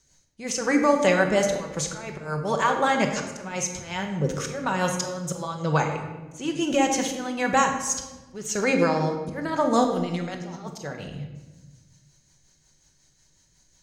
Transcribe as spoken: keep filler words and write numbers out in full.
Your cerebral therapist or prescriber will outline a customized plan with clear milestones along the way, so you can get to feeling your best. With Cerebral, you're not alone in your mental health journey.